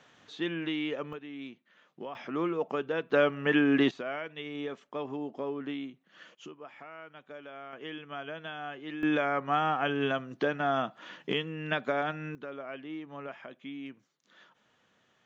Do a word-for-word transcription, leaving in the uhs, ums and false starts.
سلي أمري واحلل عقدة من لساني يفقه قولي سبحانك لا علم لنا إلا ما علمتنا إنك أنت العليم الحكيم